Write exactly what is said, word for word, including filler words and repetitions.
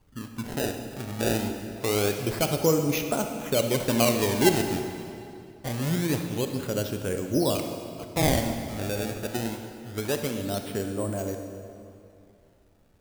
בסך הכל משפט שהבוס אמר להוליד אותי. אני לחוות מחדש את האירוע, הפעם מלא לנכדים, וזה כמנת שלא נעלת.